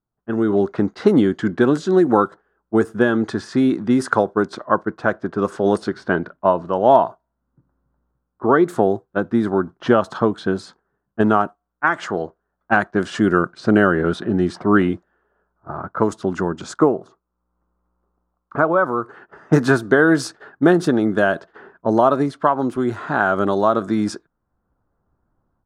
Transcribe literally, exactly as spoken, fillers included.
and we will continue to diligently work with them to see these culprits are protected to the fullest extent of the law. Grateful that these were just hoaxes and not actual active shooter scenarios in these three uh, coastal Georgia schools. However, it just bears mentioning that a lot of these problems we have and a lot of these